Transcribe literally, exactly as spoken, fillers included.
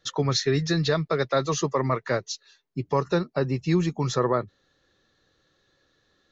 Es comercialitzen ja empaquetats als supermercats i porten additius i conservants.